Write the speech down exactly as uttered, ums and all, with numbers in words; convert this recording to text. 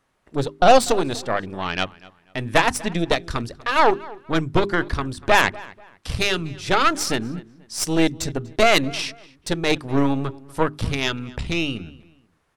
was also in the starting lineup, and that's the dude that comes out when Booker comes back. Cam Johnson slid to the bench to make room for Cam Payne.